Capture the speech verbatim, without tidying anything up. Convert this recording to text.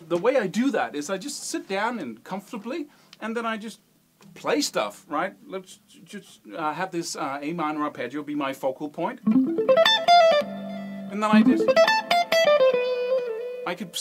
The way I do that is I just sit down and comfortably, and then I just play stuff, right? Let's just uh, have this uh, A minor arpeggio be my focal point. And then I just... I could